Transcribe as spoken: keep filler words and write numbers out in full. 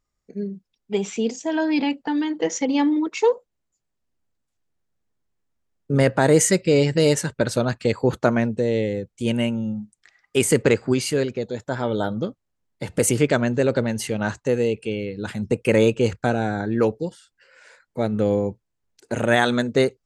Mm, ¿Decírselo directamente sería mucho? Me parece que es de esas personas que justamente tienen ese prejuicio del que tú estás hablando, específicamente lo que mencionaste de que la gente cree que es para locos, cuando realmente